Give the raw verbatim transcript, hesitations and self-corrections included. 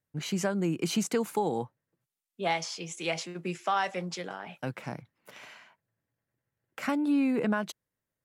She's only, is she still four? Yeah, she's, yeah, she will be five in July. Okay. Can you imagine